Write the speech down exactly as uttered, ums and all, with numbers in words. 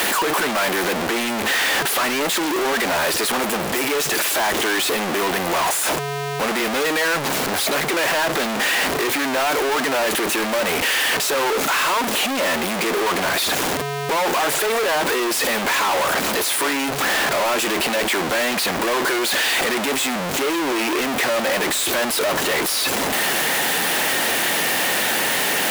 quick reminder that being financially organized is one of the biggest factors in building wealth. Want to be a millionaire? It's not going to happen if you're not organized with your money. So how can you get organized? Well, our favorite app is Empower. It's free, allows you to connect your banks and brokers, and it gives you daily income and expense updates.